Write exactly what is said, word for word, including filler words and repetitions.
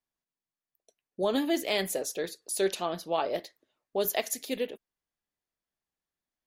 One of his ancestors, Sir Thomas Wyatt, was executed